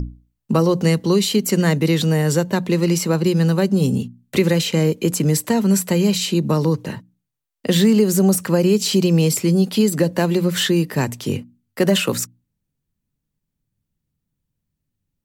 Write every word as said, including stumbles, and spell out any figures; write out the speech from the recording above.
Болотная площадь и набережная затапливались во время наводнений, превращая эти места в настоящие болота. Жили в Замоскворечье ремесленники, изготавливавшие катки. Кадашовск.